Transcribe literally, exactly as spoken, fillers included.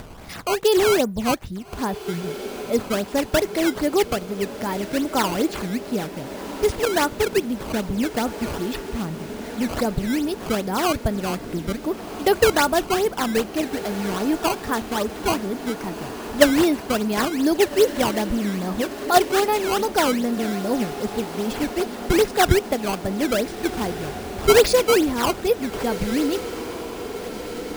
उनके लिए यह बहुत ही खास दिन है। इस अवसर पर कई जगहों पर विविध कार्यक्रमों का आयोजन किया गया, जिसमें नागपुर की दीक्षा भूमि का विशेष स्थान है। दीक्षा भूमि में चौदह और पंद्रह अक्टूबर को डॉक्टर बाबा साहेब अम्बेडकर के अनुयायियों का खासा उत्साह देखा गया। वहीं इस दरमियान लोगों की ज्यादा भीड़ न हो और कोरोना नियमों का उल्लंघन न हो, इस उद्देश्य से पुलिस का भी तगड़ा बंदोबस्त दिखाया गया। सुरक्षा के लिहाज से दीक्षा भूमि में